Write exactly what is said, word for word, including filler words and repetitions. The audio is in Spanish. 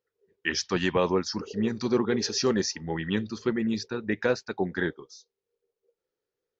Esto ha llevado al surgimiento de organizaciones y movimientos feministas de casta concretos.